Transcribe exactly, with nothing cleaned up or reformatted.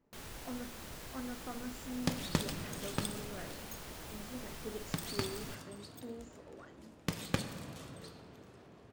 On the on the pharmacy like the window right, is it like Philips pills and two for one?